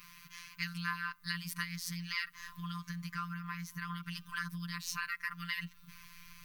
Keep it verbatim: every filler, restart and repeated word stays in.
Es la, la lista de Schindler, una auténtica obra maestra, una película dura, Sarah Carbonell.